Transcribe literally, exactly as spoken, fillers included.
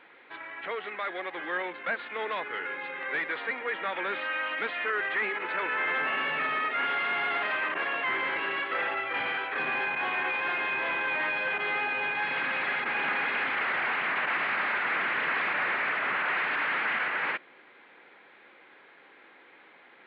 Chosen by one of the world's best-known authors, the distinguished novelist, Mister James Hilton.